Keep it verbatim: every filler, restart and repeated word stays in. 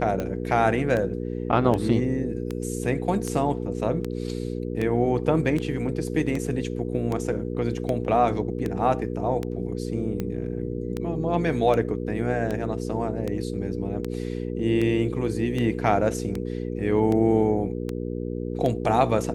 cara, cara, hein, velho? Ah, não, sim. Ali, sem condição, sabe? Eu também tive muita experiência ali, tipo, com essa coisa de comprar jogo pirata e tal, pô, assim, é, uma maior memória que eu tenho é em relação a é isso mesmo, né? E, inclusive, cara, assim, eu comprava,